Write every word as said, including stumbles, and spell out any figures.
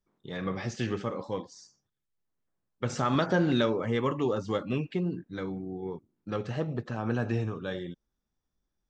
يعني ما بحسش بفرق خالص. بس عامة لو هي برضو أذواق، ممكن لو لو تحب تعملها دهن قليل.